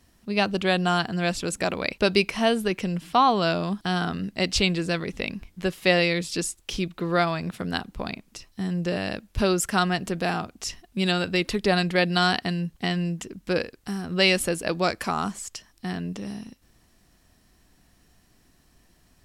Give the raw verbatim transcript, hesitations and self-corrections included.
We got the dreadnought and the rest of us got away. But because they can follow, um, it changes everything. The failures just keep growing from that point. And uh, Poe's comment about, you know, that they took down a dreadnought and, and but uh, Leia says, at what cost? And uh,